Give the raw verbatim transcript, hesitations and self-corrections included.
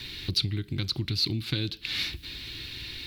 Zum Glück ein ganz gutes Umfeld.